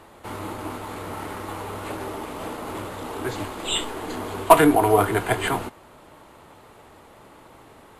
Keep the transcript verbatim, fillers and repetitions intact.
Listen, I didn't want to work in a pet shop.